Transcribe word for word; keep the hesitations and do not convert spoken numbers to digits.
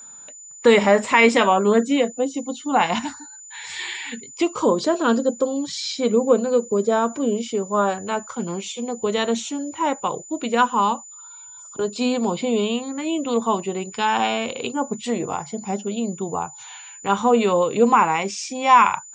对，还是猜一下吧，逻辑也分析不出来啊。就口香糖这个东西，如果那个国家不允许的话，那可能是那国家的生态保护比较好，或者基于某些原因。那印度的话，我觉得应该应该不至于吧，先排除印度吧。然后有有马来西亚。